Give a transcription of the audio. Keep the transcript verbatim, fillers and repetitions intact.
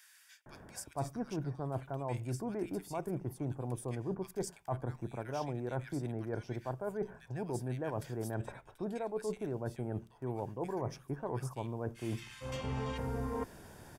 Подписывайтесь на наш канал в ютубе и смотрите все информационные выпуски, авторские программы и расширенные версии репортажей в удобное для вас время. В студии работал Кирилл Васенин. Всего вам доброго и хороших вам новостей.